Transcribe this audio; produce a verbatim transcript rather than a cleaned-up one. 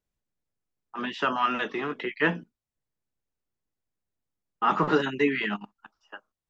हमेशा मान लेती हूँ, ठीक है। आंखों से अंधी भी हूँ, अच्छा।